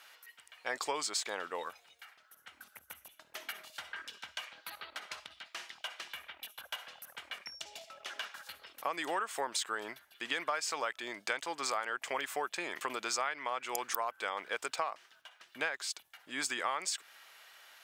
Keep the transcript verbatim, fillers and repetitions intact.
and close the scanner door. On the order form screen, begin by selecting Dental Designer twenty fourteen from the Design Module drop-down at the top. Next, use the on-screen